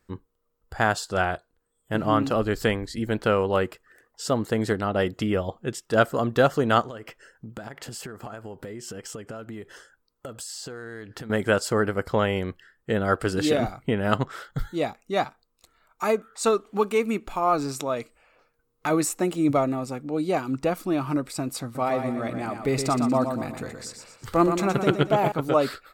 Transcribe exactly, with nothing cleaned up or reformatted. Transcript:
past that and mm-hmm. on to other things, even though like some things are not ideal. It's def I'm definitely not like back to survival basics. Like that would be absurd to make that sort of a claim in our position, yeah. you know? yeah, yeah. I so what gave me pause is like I was thinking about it and I was like, well, yeah, I'm definitely one hundred percent surviving right, right now based, based on, on mark, mark metrics. metrics. But I'm, I'm trying to think back of like